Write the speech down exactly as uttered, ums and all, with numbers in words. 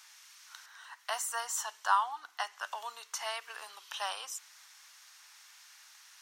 As they sat down at the only table in the place,